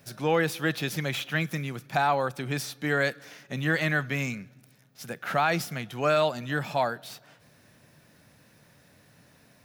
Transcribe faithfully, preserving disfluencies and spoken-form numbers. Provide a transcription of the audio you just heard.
His glorious riches, he may strengthen you with power through his Spirit in your inner being, so that Christ may dwell in your hearts